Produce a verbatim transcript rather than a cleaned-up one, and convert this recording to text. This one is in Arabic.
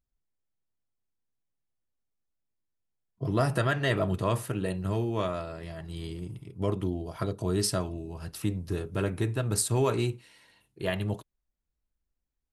والله اتمنى يبقى متوفر، لان هو يعني برضو حاجة كويسة وهتفيد بلد جدا. بس هو ايه، يعني